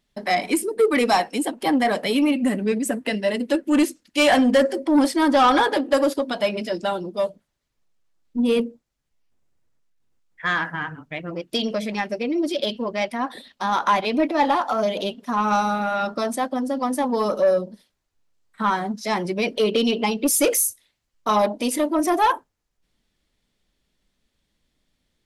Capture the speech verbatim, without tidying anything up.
होता है, इसमें कोई बड़ी बात नहीं, सबके अंदर होता है, ये मेरे घर में भी सबके अंदर है। जब तक पुलिस के अंदर तक पहुंचना जाओ ना, तब तक उसको पता ही नहीं चलता उनको। ये हाँ हाँ हाँ, right, हो गए तीन क्वेश्चन याद हो गए ना मुझे। एक हो गया था अ, आर्यभट्ट वाला, और एक था कौन सा कौन सा कौन सा वो अ, हाँ जानजीबेन एटीन नाइनटी सिक्स। और तीसरा कौन सा था?